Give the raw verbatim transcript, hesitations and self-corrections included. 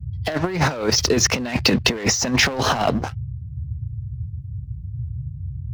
Every host is connected to a central hub.